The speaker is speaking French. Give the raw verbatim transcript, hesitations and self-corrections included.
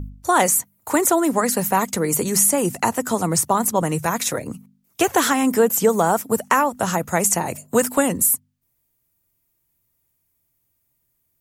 Plus, Quince only works with factories that use safe, ethical, and responsible manufacturing. Get the high-end goods you'll love without the high price tag with Quince.